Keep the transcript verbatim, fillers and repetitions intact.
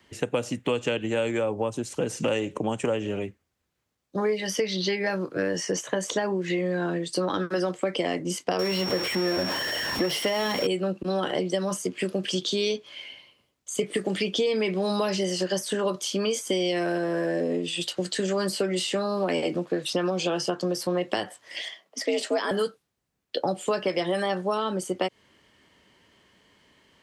Je sais pas si toi, tu as déjà eu à avoir ce stress-là et comment tu l'as géré? Oui, je sais que j'ai déjà eu euh, ce stress-là où j'ai eu euh, justement un de mes emplois qui a disparu, j'ai pas pu euh, le faire. Et donc, bon, évidemment, c'est plus compliqué. C'est plus compliqué, mais bon, moi, je, je reste toujours optimiste et euh, je trouve toujours une solution. Et donc, euh, finalement, je reste retombée sur mes pattes. Parce que j'ai trouvé un autre emploi qui avait rien à voir, mais c'est pas